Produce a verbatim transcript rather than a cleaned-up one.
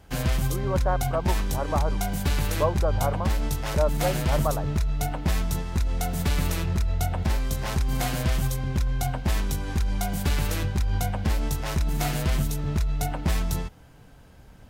दुईवटा प्रमुख धर्महरू बौद्ध धर्म र जैन धर्मलाई